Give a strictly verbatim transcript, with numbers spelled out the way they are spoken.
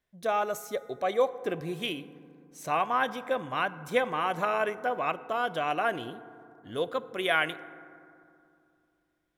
जालस्य उपयोक्तृभिः सामाजिकमाध्यमाधारितवार्ताजालानि लोकप्रियाणि।